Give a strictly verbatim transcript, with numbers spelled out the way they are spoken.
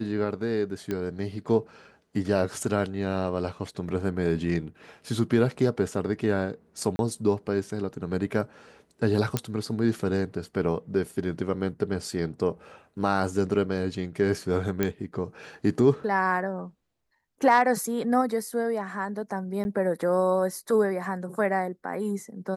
llegar de, de Ciudad de México y ya extrañaba las costumbres de Medellín. Si supieras que a pesar de que ah, somos dos países de Latinoamérica, allá las costumbres son muy diferentes, pero definitivamente me siento más dentro de Medellín que de Ciudad de México. ¿Y tú? Claro. Claro, sí, no, yo estuve viajando también, pero yo estuve viajando fuera del país,